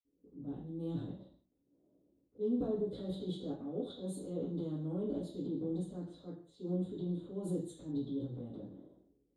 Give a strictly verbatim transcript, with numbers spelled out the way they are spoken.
war eine Mehrheit. Klingbeil bekräftigte auch, dass er in der neuen S P D-Bundestagsfraktion für den Vorsitz kandidieren werde.